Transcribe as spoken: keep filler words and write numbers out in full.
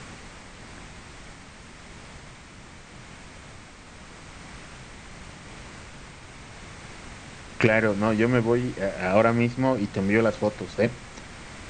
Claro, no, yo me voy a- ahora mismo y te envío las fotos, ¿eh?